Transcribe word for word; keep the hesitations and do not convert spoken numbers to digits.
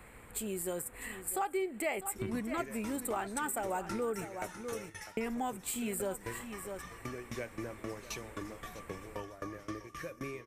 Jesus. Jesus. Sudden death Sudden will death. not be used to announce our glory. Our glory. In the name of Jesus. Jesus. You know you got that boy showing up fucking world right now, nigga. Cut me in.